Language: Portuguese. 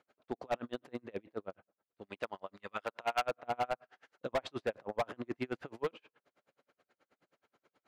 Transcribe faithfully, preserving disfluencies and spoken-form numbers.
Estou claramente em débito agora. Estou muito a mal. A minha barra está, está abaixo do zero. Está uma barra negativa de favores.